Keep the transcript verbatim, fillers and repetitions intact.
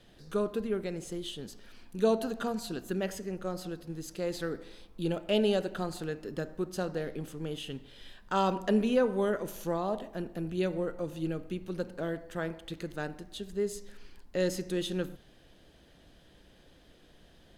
Go to the organizations, go to the consulates, the Mexican consulate in this case, or you know any other consulate that puts out their information, um, and be aware of fraud and, and be aware of you know people that are trying to take advantage of this uh, situation of